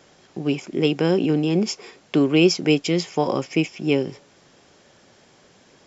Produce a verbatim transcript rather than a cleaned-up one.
with labour unions to raise wages for a fifth year